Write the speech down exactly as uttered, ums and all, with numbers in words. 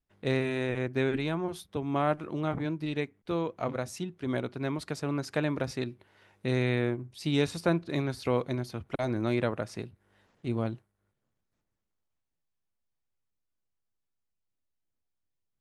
Eh, deberíamos tomar un avión directo a Brasil primero. Tenemos que hacer una escala en Brasil. Eh, sí, eso está en, en nuestro, en nuestros planes, ¿no? Ir a Brasil. Igual.